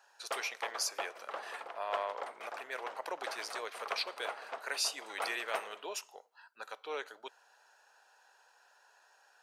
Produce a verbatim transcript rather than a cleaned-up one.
с источниками света. Например, вот попробуйте сделать в фотошопе красивую деревянную доску, на которой как будто